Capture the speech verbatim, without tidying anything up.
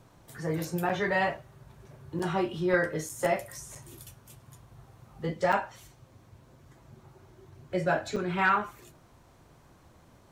because I just measured it, and the height here is six. The depth is about two and a half.